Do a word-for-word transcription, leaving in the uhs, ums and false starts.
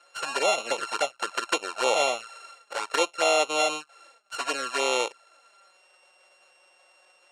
힘들어. 그렇게 그렇게 보고 어. 그렇다면 지금 이제